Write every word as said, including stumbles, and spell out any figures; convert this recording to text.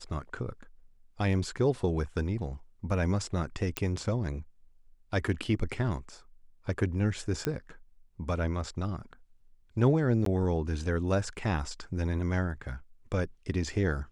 not cook. I am skillful with the needle, but I must not take in sewing. I could keep accounts. I could nurse the sick, but I must not. Nowhere in the world is there less caste than in America, but it is here.